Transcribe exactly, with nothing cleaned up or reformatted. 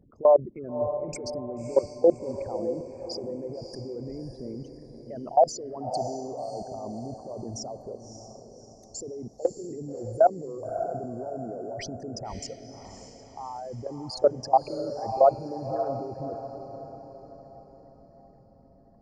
club in, interestingly, North Oakland County, so they may have to do a name change, and also wanted to do a um, new club in Southfield. So they opened in November a club in Romeo, Washington Township. Uh, then we started talking. I brought him in here and gave him a